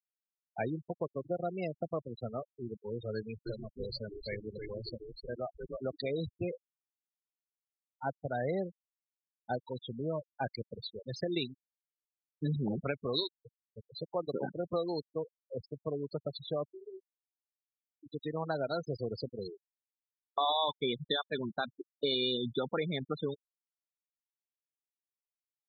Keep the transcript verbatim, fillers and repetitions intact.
hay un poco de herramientas para personas y lo puedo usar en Instagram, puede ser en Facebook, puede ser, pero lo que es que atraer al consumidor a que presione ese link y uh-huh. compre el producto. Entonces cuando claro. compre el producto, ese producto está asociado a tu y tú tienes una ganancia sobre ese producto. Oh, ok, eso te iba a preguntar. Eh, yo, por ejemplo, soy un